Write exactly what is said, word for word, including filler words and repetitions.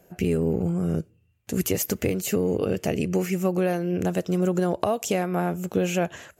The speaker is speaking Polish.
bił dwudziestu pięciu talibów i w ogóle nawet nie mrugnął okiem, a w ogóle, że